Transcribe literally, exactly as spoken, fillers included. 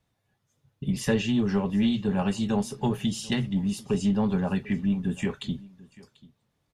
Il s'agit aujourd'hui de la résidence officielle du vice-président de la République de Turquie.